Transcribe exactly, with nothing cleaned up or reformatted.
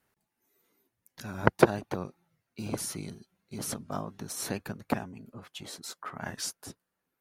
The title is is about the second coming of Jesus Christ.